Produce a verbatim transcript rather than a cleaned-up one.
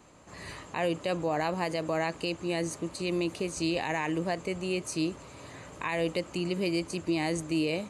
আর ওইটা বড়া ভাজা, বড়াকে পেঁয়াজ কুচিয়ে মেখেছি আর আলু ভাতে দিয়েছি। আর ওইটা তিল ভেজেছি পেঁয়াজ দিয়ে।